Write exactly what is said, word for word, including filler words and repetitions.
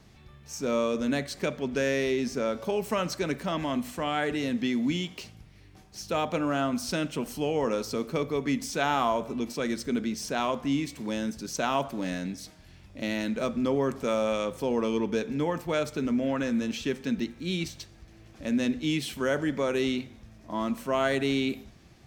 So the next couple days, uh, cold front's going to come on Friday and be weak, stopping around central Florida. So Cocoa Beach south, it looks like it's going to be southeast winds to south winds. And up north uh, Florida a little bit, northwest in the morning, and then shifting to east, and then east for everybody on Friday,